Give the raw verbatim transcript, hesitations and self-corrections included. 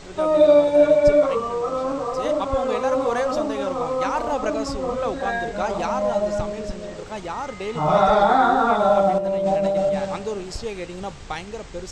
அப்போ உங்க எல்லாருக்கும் ஒரே ஒரு சந்தேகம் இருக்கும், யாரா பிரகாஷ் உள்ள உட்கார்ந்துருக்கா, யார் அந்த சமையல் செஞ்சுட்டு இருக்கா, யார் டெய்லி பார்த்துருக்கா அப்படின்னு நீங்க நினைக்கிறீங்க. அந்த ஒரு ஹிஸ்டரியை கேட்டீங்கன்னா பயங்கர பெருசு.